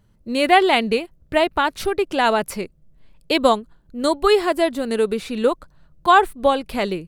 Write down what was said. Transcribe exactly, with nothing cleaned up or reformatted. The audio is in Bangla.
নেদারল্যান্ডে প্রায় পাঁচশোটি ক্লাব আছে এবং নব্বই হাজার জনেরও বেশি লোক কর্ফবল খেলে।